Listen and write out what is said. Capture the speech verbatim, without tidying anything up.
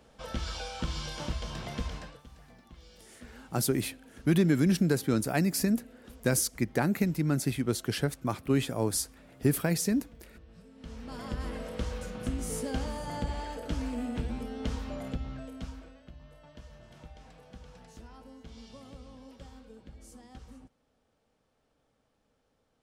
Also ich würde mir wünschen, dass wir uns einig sind, dass Gedanken, die man sich über das Geschäft macht, durchaus hilfreich sind.